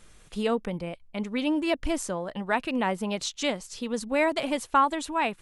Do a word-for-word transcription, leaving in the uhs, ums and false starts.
He opened it, and reading the epistle and recognizing its gist, he was aware that his father's wife